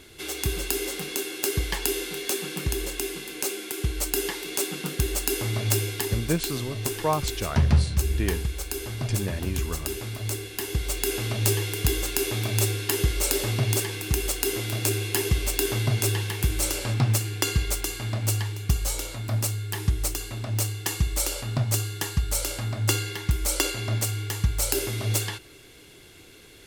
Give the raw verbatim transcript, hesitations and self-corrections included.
And this is what the Frost Giants did to Nanny's Run.